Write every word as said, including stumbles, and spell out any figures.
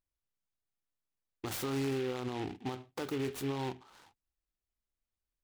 まあ、そういうあの全く別の